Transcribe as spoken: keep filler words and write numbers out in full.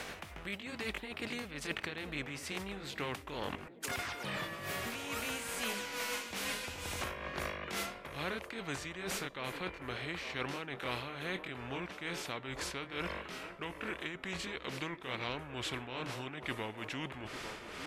Video देखने के लिए विजिट करें B B C news dot com. Bharat के वजीर सकाफत महेश शर्मा ने कहा है कि मुल्क के साबिक सदर डॉक्टर ए पी जे अब्दुल कलाम मुसलमान होने के बावजूद